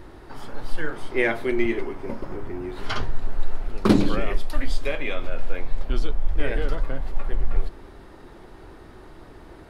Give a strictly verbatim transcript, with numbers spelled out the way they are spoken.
Seriously. Yeah, if we need it, we can we can use it. It's pretty steady on that thing. Is it? Yeah, yeah. Good. Okay.